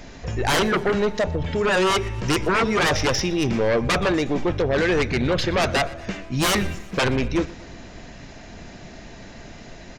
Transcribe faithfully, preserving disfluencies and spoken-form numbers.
Ahí lo pone en esta postura de, de odio hacia sí mismo. Batman le inculcó estos valores de que no se mata y él permitió